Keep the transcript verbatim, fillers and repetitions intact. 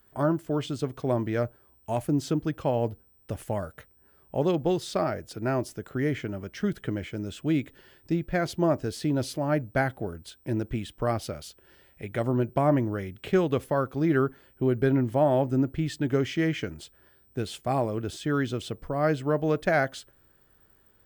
Armed Forces of Colombia, often simply called the FARC. Although both sides announced the creation of a truth commission this week, the past month has seen a slide backwards in the peace process. A government bombing raid killed a FARC leader who had been involved in the peace negotiations. This followed a series of surprise rebel attacks